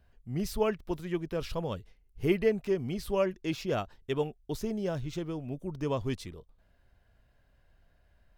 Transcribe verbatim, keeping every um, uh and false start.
Miss world প্রতিযোগিতার সময় হেইডেনকে miss world Asia এবং ওশেনিয়া হিসাবেও মুকুট দেওয়া হয়েছিল।